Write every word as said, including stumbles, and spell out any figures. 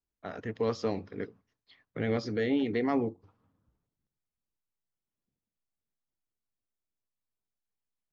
a tripulação, entendeu? Foi um negócio bem, bem maluco.